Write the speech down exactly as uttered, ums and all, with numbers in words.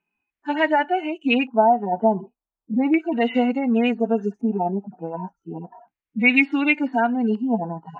कहा जाता है कि एक बार राजा ने देवी को दशहरे में जबरदस्ती लाने का प्रयास किया। देवी सूर्य के सामने नहीं आना था,